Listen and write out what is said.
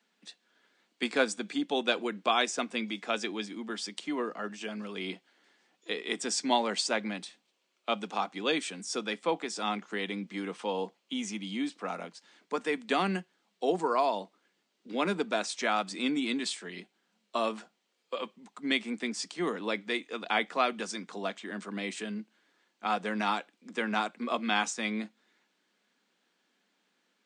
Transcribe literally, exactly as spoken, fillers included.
because the people that would buy something because it was uber secure are generally, it's a smaller segment of the population. So they focus on creating beautiful, easy to use products, but they've done overall one of the best jobs in the industry of, of making things secure. Like they, iCloud doesn't collect your information. Uh, they're not, they're not amassing